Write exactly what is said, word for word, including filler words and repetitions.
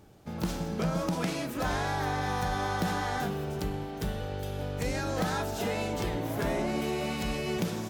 But we've laughed in life-changing faith.